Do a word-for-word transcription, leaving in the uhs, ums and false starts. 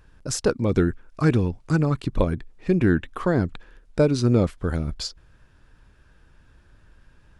A stepmother, idle, unoccupied, hindered, cramped, that is enough, perhaps.